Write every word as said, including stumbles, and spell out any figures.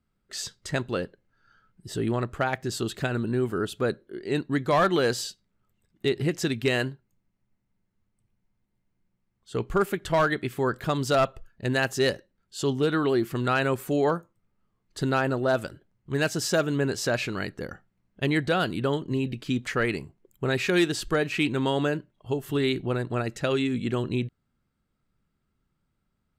template. So you want to practice those kind of maneuvers. But in, regardless, it hits it again. So perfect target before it comes up, and that's it. So literally from nine oh four to nine eleven. I mean, that's a seven-minute session right there. And you're done. You don't need to keep trading. When I show you the spreadsheet in a moment, hopefully when I, when I tell you you don't need